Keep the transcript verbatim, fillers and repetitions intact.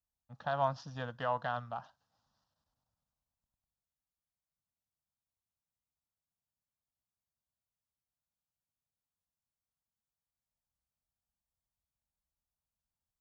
开放世界的标杆吧。